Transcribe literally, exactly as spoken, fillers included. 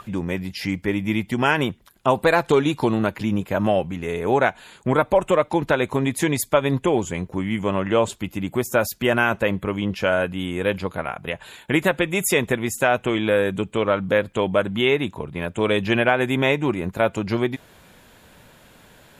Medici per i diritti umani ha operato lì con una clinica mobile. Ora un rapporto racconta le condizioni spaventose in cui vivono gli ospiti di questa spianata in provincia di Reggio Calabria. Rita Pedizzi ha intervistato il dottor Alberto Barbieri, coordinatore generale di Medu, rientrato giovedì.